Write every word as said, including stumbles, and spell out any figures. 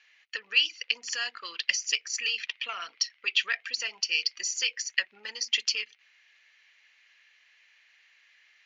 The wreath encircled a six-leafed plant which represented the six administrative